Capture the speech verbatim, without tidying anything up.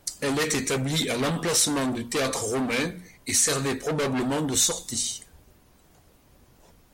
Elle est établie à l'emplacement du théâtre romain et servait probablement de sortie.